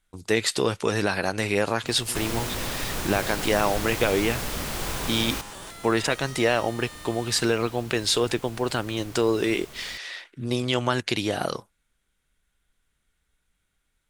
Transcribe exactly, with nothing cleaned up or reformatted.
contexto, después de las grandes guerras que sufrimos, la cantidad de hombres que había, y por esa cantidad de hombres como que se le recompensó este comportamiento de niño malcriado.